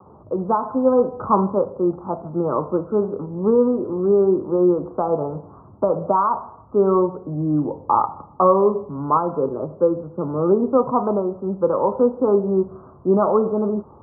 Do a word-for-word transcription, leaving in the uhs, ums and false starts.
exactly like comfort food type of meals, which was really, really, really exciting. But that fills you up. Oh my goodness, those are some lethal combinations, but it also shows you you're not always going to be